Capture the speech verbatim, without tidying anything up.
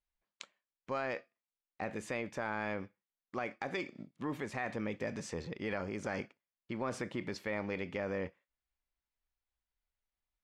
But at the same time, like, I think Rufus had to make that decision. You know, he's like, he wants to keep his family together.